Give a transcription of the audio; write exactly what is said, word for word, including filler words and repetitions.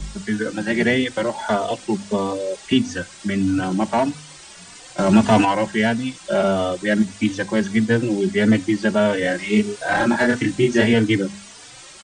بيبقى مزاجي رايق بروح اطلب آه، بيتزا من آه، مطعم آه، مطعم معروف يعني آه، بيعمل بيتزا كويس جدا، وبيعمل بيتزا بقى يعني ايه، اهم حاجه في البيتزا هي الجبن.